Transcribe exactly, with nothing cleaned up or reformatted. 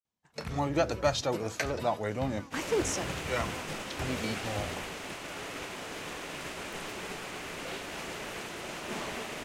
Well, you get the best out of the fillet that way, don't you? I think so. Yeah. I need to eat more.